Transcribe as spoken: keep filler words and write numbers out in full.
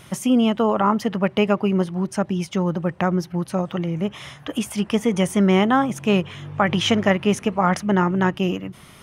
रस्सी नहीं है तो आराम से दुपट्टे का कोई मज़बूत सा पीस जो दुपट्टा मज़बूत सा हो तो ले ले। तो इस तरीके से जैसे मैं ना इसके पार्टीशन करके इसके पार्ट्स बना बना के